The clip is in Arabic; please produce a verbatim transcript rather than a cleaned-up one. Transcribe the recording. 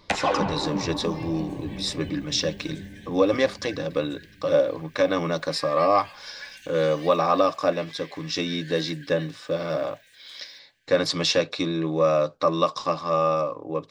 فقد زوجته بسبب المشاكل. هو لم يفقدها، بل كان هناك صراع والعلاقة لم تكن جيدة جدا، فكانت مشاكل وطلقها.